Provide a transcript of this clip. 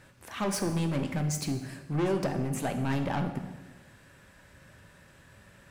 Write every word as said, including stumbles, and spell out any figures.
household name when it comes to real diamonds like mined out.